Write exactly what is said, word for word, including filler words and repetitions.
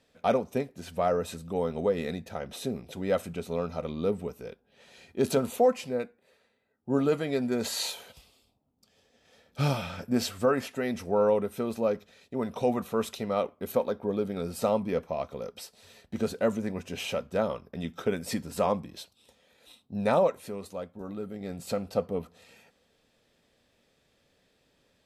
I don't think this virus is going away anytime soon, so we have to just learn how to live with it. It's unfortunate we're living in this this very strange world. It feels like, you know, when COVID first came out, it felt like we were living in a zombie apocalypse because everything was just shut down and you couldn't see the zombies. Now it feels like we're living in some type of